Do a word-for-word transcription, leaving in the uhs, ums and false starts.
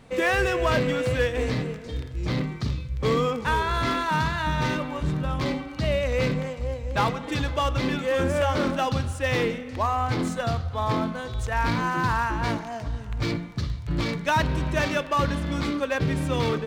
Tell them what you say. Uh, I was lonely. I would tell about the beautiful yeah. songs I would say. Once upon a time. Got to tell you about this musical episode.